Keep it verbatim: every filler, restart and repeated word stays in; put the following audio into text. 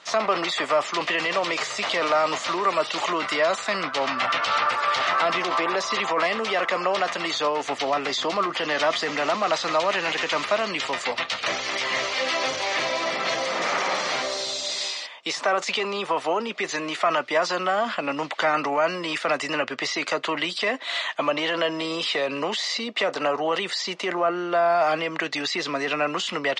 Samba no misy vehivavy filoham-pirenena ao Meksika lano filora matoa Claudia Sheinbaum. Andry Nobel sy Rivolain no hiaraka aminao anatin'izao vaovao alina izao malotra ny arabo izay milalahy manasanao ary nandraka hatramin'ny farany ny vaovao. Isitarantsika ny vaovao ny pejin'ny fanabeazana nanomboka androany ny fanadinana B P C katolika manerana ny nosy mpiadina roa arivo sy telo alina any amin'ireo dioseze manerana nosy no miatra